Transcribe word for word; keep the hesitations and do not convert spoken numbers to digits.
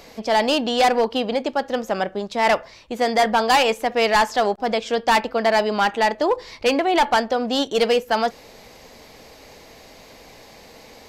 డిఆర్ఓకి వినతి పత్రం సమర్పించారు. ఈ సందర్భంగా ఎస్ఎఫ్ఐ రాష్ట్ర ఉపాధ్యక్షుడు తాటికొండ రవి మాట్లాడుతూ రెండు వేల పంతొమ్మిది ఇరవై సంవత్సరం